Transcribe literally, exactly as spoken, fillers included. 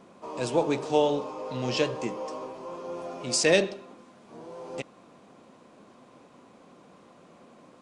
as what we call mujaddid. He said,